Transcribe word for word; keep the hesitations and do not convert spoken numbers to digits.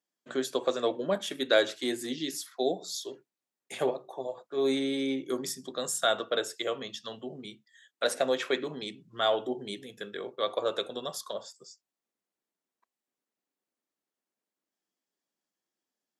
que eu estou fazendo alguma atividade que exige esforço, eu acordo e eu me sinto cansado. Parece que realmente não dormi. Parece que a noite foi dormir, mal dormida, entendeu? Eu acordo até com dor nas costas.